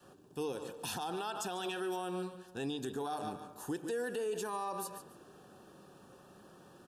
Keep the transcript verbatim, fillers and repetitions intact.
But look, I'm not telling everyone they need to go out and quit their day jobs